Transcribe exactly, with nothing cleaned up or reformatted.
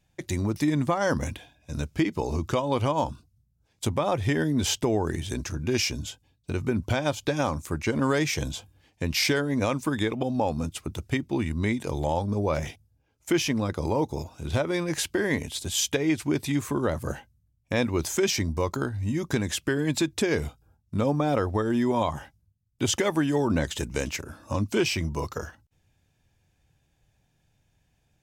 connecting with the environment and the people who call it home. It's about hearing the stories and traditions that have been passed down for generations and sharing unforgettable moments with the people you meet along the way. Fishing like a local is having an experience that stays with you forever. And with Fishing Booker, you can experience it too, no matter where you are. Discover your next adventure on Fishing Booker.